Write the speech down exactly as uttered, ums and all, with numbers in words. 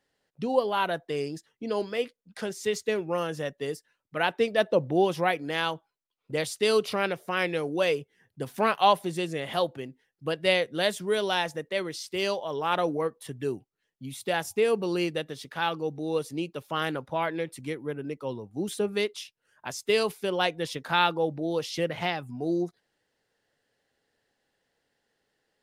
do a lot of things, you know, make consistent runs at this. But I think that the Bulls right now, they're still trying to find their way. The front office isn't helping, but let's realize that there is still a lot of work to do. You st- I still believe that the Chicago Bulls need to find a partner to get rid of Nikola Vucevic. I still feel like the Chicago Bulls should have moved